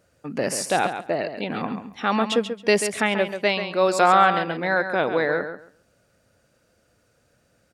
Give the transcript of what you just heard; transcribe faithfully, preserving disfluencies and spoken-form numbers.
of this stuff that, you know, how much of this kind of thing goes on in America where